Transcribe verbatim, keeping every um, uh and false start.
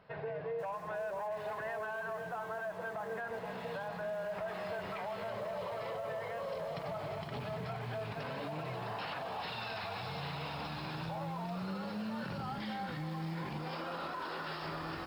De har problem här och stannar efter backen. Den högsten håller på vägen.